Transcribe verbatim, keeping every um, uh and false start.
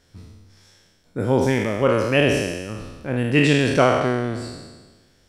the whole thing about what is medicine, you know? And indigenous doctors